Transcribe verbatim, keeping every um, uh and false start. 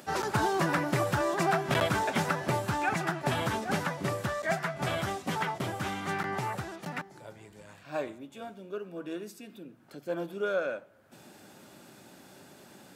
Hai, michi antun gar modelistin tun tatana dura